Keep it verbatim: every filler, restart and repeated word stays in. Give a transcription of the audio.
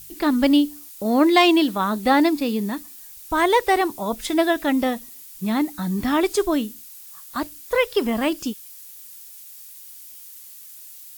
Company ഓൺലൈനിൽ വാഗ്ദാനം ചെയ്യുന്ന പലതരം ഓപ്ഷനുകൾ കണ്ട് ഞാൻ അന്ധാളിച്ചുപോയി. അത്രയ്ക്ക് വെറൈറ്റി.